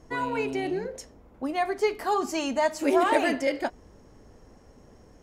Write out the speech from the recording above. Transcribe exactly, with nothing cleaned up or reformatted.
No, we didn't. We never did cozy. That's we right. We never did cozy.